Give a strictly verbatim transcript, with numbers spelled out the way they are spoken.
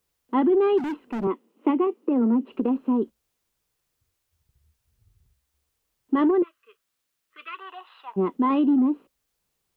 危ないですから下がってお待ちください。まもなく下り列車が参ります。